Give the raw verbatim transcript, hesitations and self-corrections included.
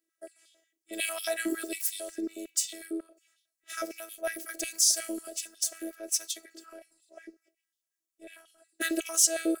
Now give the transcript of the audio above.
you know, I don't really feel the need to have another life. I've done so much in this one. I've had such a good time. Like, you know, and also,